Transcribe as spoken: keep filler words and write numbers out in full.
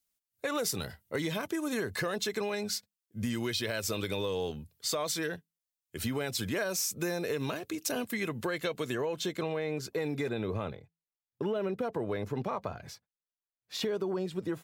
Hey, listener, are you happy with your current chicken wings? Do you wish you had something a little saucier? If you answered yes, then it might be time for you to break up with your old chicken wings and get a new honey. Lemon pepper wing from Popeyes. Share the wings with your